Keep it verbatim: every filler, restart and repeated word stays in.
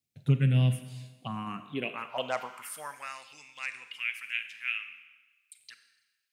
good enough. Uh, you know, I'll never perform well. Who am I to apply for that job?